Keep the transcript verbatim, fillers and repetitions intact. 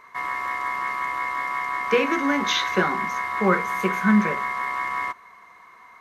David Lynch Films for six hundred.